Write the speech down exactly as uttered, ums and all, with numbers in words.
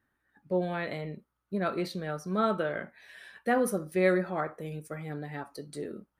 born and, you know, Ishmael's mother, that was a very hard thing for him to have to do.